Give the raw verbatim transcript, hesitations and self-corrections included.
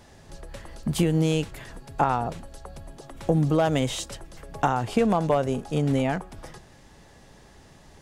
unique, uh, unblemished uh, human body in there.